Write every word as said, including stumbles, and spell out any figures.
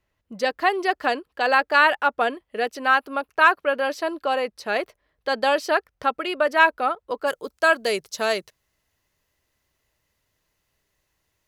जखन जखन कलाकार अपन रचनात्मकताक प्रदर्शन करैत छथि तँ दर्शक थपड़ी बजा कऽ ओकर उत्तर दैत छथि।